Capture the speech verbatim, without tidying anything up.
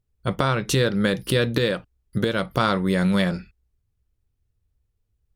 Apar acel med ki adek bedo apar wiye angwen.